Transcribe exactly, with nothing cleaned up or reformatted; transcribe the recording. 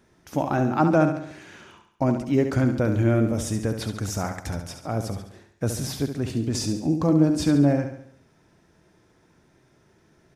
vor allen anderen. Und ihr könnt dann hören, was sie dazu gesagt hat. Also, es ist wirklich ein bisschen unkonventionell.